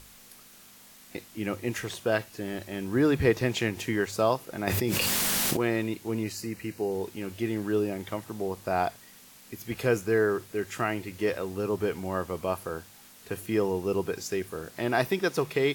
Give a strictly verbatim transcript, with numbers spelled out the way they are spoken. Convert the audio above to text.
you know, introspect and, and really pay attention to yourself. And I think when when you see people, you know, getting really uncomfortable with that, it's because they're they're trying to get a little bit more of a buffer to feel a little bit safer. And I think that's okay.